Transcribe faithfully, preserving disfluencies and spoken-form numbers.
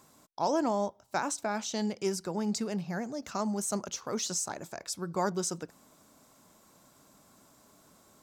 All in all, fast fashion is going to inherently come with some atrocious side effects, regardless of the